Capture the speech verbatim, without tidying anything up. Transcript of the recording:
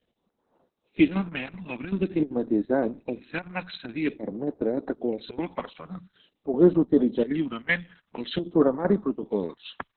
Finalment, l'abril d'aquell mateix any, el CERN accedia a permetre que qualsevol persona pogués utilitzar lliurement el seu programari i protocols.